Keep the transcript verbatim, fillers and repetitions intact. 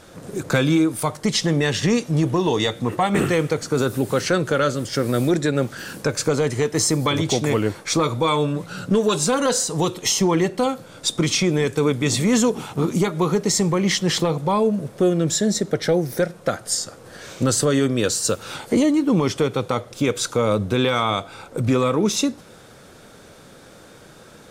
Калі фактычна мяжы не было, як мы памятаем, так сказать, Лукашенко разам з Чарнамырдзіным, так сказать, гэта сімвалічны шлагбаум. Ну вот зараз, вот сёлета, з прычыны этого безвізу, як бы гэты сімвалічны шлагбаум у пэўным сэнсе пачаў вяртацца на сваё месца. Я не думаю, что это так кепска для Беларусі.